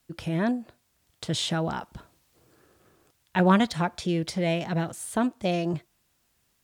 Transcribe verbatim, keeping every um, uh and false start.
you can to show up. I want to talk to you today about something